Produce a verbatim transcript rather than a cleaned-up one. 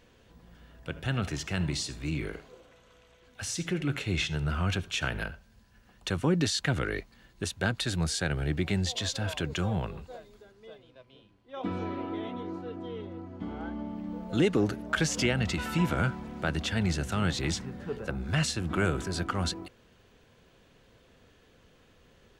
But penalties can be severe. A secret location in the heart of China. To avoid discovery, this baptismal ceremony begins just after dawn. Labeled Christianity fever by the Chinese authorities, the massive growth is across